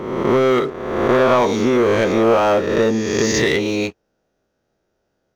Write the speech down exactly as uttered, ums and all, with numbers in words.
Well, you have been busy.